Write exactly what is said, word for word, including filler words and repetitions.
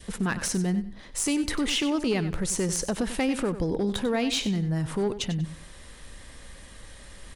of Maximin seemed to assure the empresses of a favourable alteration in their fortune.